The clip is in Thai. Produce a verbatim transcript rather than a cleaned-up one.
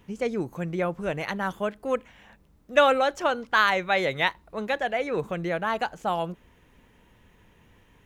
ที่จะอยู่คนเดียวเผื่อในอนาคตกูโดนรถชนตายไปอย่างเงี้ยมันก็จะได้อยู่คนเดียวได้ก็ซ้อม